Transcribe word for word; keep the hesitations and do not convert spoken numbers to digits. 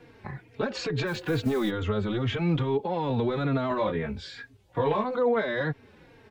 Let's suggest this New Year's resolution to all the women in our audience. For longer wear,